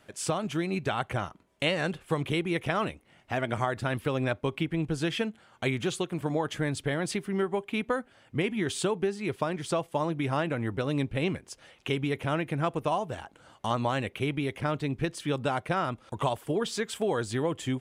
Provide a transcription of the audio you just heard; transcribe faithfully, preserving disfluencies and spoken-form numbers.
at Sandrini dot com. And from K B Accounting. Having a hard time filling that bookkeeping position? Are you just looking for more transparency from your bookkeeper? Maybe you're so busy you find yourself falling behind on your billing and payments. K B Accounting can help with all that. Online at K B accounting pittsfield dot com or call four six four, zero two